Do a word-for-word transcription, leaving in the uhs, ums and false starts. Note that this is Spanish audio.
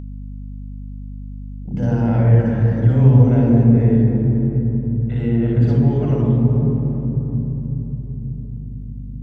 Ya, a ver, yo realmente eh, empecé un poco con lo mismo.